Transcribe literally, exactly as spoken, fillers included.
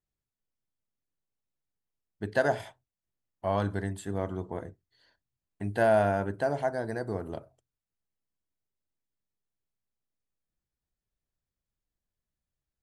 بتتابع؟ اه البرنس برضه كويس. انت بتتابع حاجة أجنبي ولا لأ؟